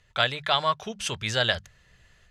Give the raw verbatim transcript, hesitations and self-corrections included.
कालीं कामां खूब सोंपीं जाल्यांत.